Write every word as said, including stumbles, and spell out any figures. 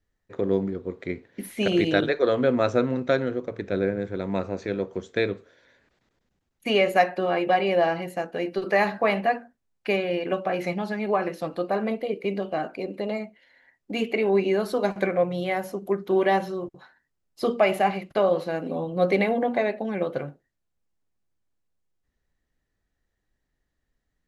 Colombia, porque capital de Sí, Colombia más al montañoso, capital de Venezuela más hacia lo costero. sí, exacto, hay variedad, exacto. Y tú te das cuenta que los países no son iguales, son totalmente distintos. Cada quien tiene distribuido su gastronomía, su cultura, su- sus paisajes, todo. O sea, no, no tiene uno que ver con el otro.